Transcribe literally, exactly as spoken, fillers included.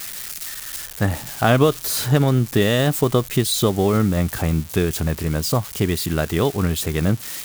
네, 알버트 해몬드의 For the Peace of All Mankind 전해드리면서 케이비에스 일 라디오 오늘 세계는